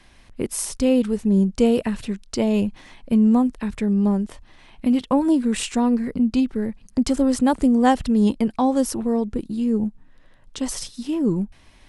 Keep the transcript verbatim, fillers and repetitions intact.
It stayed with me day after day, and month after month, and it only grew stronger and deeper until there was nothing left me in all this world but you. Just you.